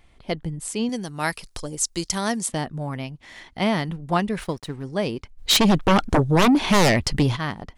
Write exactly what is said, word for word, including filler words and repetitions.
had been seen in the marketplace betimes that morning, and, wonderful to relate, she had bought the one hare to be had.